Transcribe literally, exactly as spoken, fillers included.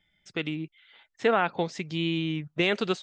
pra ele, sei lá, conseguir, dentro das